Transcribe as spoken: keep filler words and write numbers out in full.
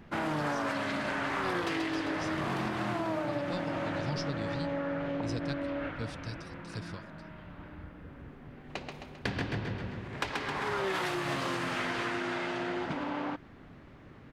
Par rapport au grand choix de vie, les attaques peuvent être très fortes.